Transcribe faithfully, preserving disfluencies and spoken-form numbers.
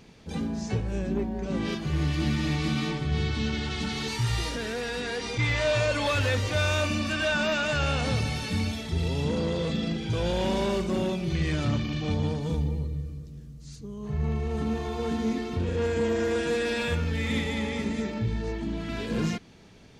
cerca de ti. Te quiero, Alejandra, con todo mi amor. Soy feliz.